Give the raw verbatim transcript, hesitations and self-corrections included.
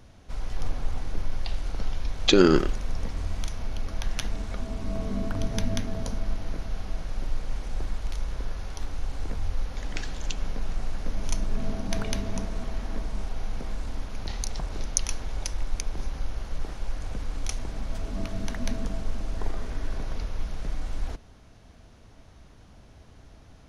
Dun.